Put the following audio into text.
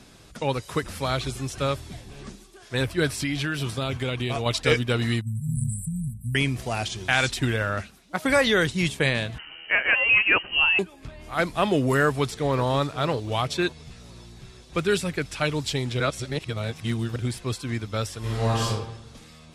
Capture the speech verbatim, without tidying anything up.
all the quick flashes and stuff. Man, if you had seizures, it was not a good idea uh, to watch it, W W E. Green flashes. Attitude Era. I forgot you're a huge fan. I'm I'm aware of what's going on. I don't watch it. But there's like a title change at us that make it. I think you were who's supposed to be the best anymore. So